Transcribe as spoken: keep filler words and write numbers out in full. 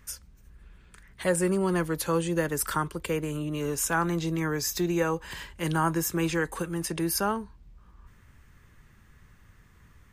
Has anyone ever told you that it's complicated and you need a sound engineer, a studio, and all this major equipment to do so?